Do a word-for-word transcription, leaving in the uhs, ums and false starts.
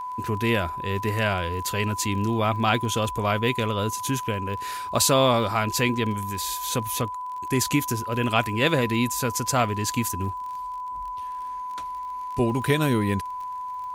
inkludere øh, det her øh, trænerteam. Nu var Marcus også på vej væk allerede til Tyskland, øh, og så har han tænkt, jamen, så, så det skifte, og den retning, jeg vil have det i, så, så tager vi det skifte nu. Bo, du kender jo Jens